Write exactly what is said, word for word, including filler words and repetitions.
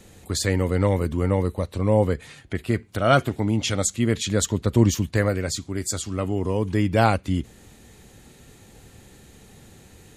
sei nove nove due nove quattro nove, perché tra l'altro cominciano a scriverci gli ascoltatori sul tema della sicurezza sul lavoro. Ho dei dati